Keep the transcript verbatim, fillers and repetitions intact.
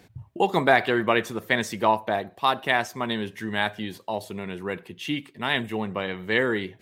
Welcome back, everybody, to the Fantasy Golf Bag Podcast. My name is Drew Matthews, also known as Red Kachik, and I am joined by a very